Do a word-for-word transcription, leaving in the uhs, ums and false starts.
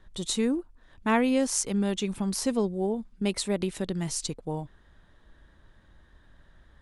The two, Marius, emerging from civil war, makes ready for domestic war.